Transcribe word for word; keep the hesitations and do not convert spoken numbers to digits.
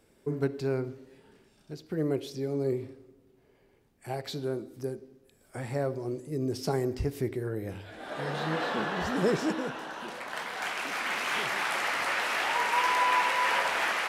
But uh, that's pretty much the only accident that I have on, in the scientific area.